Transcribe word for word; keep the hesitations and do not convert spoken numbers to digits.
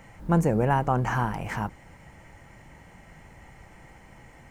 มันเสียเวลาตอนถ่ายครับ